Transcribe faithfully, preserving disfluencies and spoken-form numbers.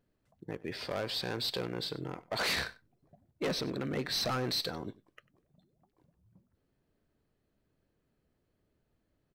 Maybe five sandstone is enough. Yes, I'm gonna make sandstone.